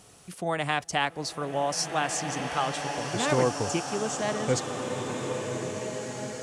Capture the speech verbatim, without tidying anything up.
Four and a half tackles for loss last season in college football. Historical. You know how ridiculous that is? That's